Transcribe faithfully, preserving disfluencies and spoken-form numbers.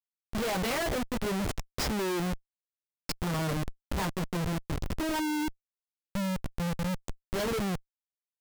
yeah, they're introduced to um, Catholicism.